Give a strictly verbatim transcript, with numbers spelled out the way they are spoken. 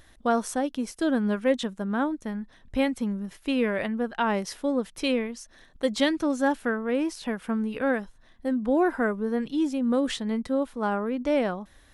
While Psyche stood on the ridge of the mountain, panting with fear and with eyes full of tears, the gentle Zephyr raised her from the earth and bore her with an easy motion into a flowery dale.